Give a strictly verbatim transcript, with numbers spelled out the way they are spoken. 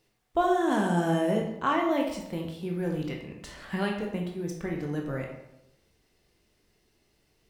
But I like to think he really didn't. I like to think he was pretty deliberate.